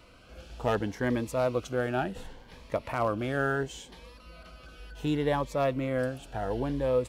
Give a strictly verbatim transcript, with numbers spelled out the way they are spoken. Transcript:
Carbon trim inside looks very nice. Got power mirrors, heated outside mirrors, power windows,